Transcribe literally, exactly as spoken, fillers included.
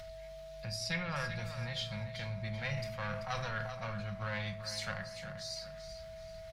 A similar definition can be made for other algebraic structures.